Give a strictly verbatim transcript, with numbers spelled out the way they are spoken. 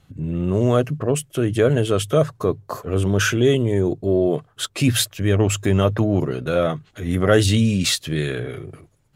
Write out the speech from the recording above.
Ну, это просто идеальная заставка к размышлению о скифстве русской натуры, да, о евразийстве,